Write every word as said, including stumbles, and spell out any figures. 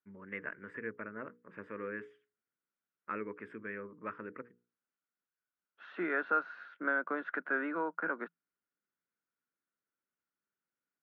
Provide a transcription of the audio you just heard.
moneda no sirve para nada, o sea, solo es algo que sube o baja de precio. Sí, esas meme coins que te digo, creo que